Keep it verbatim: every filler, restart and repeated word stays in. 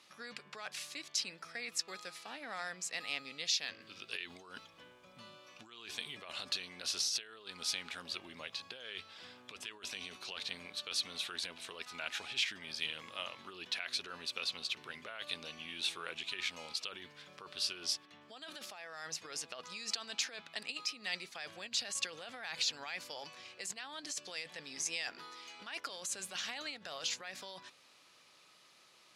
group brought fifteen crates worth of firearms and ammunition. They weren't really thinking about hunting necessarily in the same terms that we might today, but they were thinking of collecting specimens, for example, for like the Natural History Museum, um, really taxidermy specimens to bring back and then use for educational and study purposes. One of the firearms Roosevelt used on the trip, an eighteen ninety-five Winchester lever-action rifle, is now on display at the museum. Michael says the highly embellished rifle